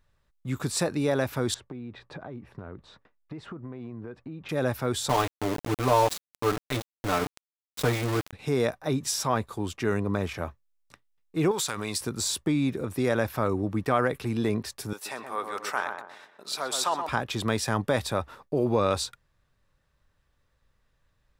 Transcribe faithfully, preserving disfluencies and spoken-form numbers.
you could set the L F O speed to eighth notes. This would mean that each L F O cycle would last for an eighth note, so you would hear eight cycles during a measure. It also means that the speed of the L F O will be directly linked to the tempo of your track, so some patches may sound better or worse